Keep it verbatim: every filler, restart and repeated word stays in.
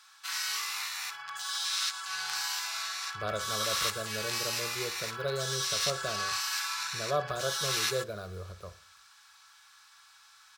ભારતના વડાપ્રધાન નરેન્દ્ર મોદીએ ચંદ્રયાનની સફળતાને નવા ભારતનો વિજય ગણાવ્યો હતો.